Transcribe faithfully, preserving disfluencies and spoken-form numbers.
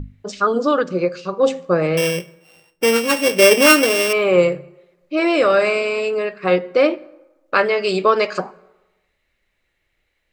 장소를 되게 가고 싶어 해. 그래서 사실 내년에 해외여행을 갈 때, 만약에 이번에 갔